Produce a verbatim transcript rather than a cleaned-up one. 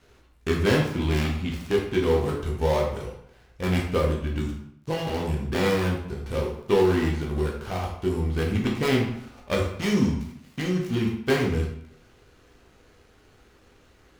Eventually, he shifted over to vaudeville, and he started to do song and dance and tell stories and wear costumes, and he became a huge, hugely famous